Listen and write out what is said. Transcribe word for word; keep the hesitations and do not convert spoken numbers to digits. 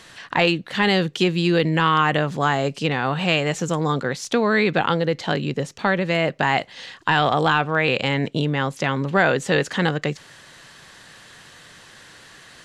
I kind of give you a nod of like, you know, hey, this is a longer story, but I'm going to tell you this part of it, but I'll elaborate in emails down the road. So it's kind of like a